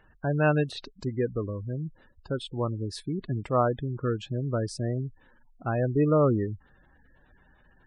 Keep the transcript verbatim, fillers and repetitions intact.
I managed to get below him, touched one of his feet, and tried to encourage him by saying, "I am below you."